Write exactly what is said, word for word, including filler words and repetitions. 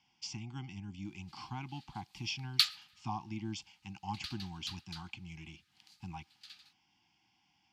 Sangram interview incredible practitioners, thought leaders, and entrepreneurs within our community. And like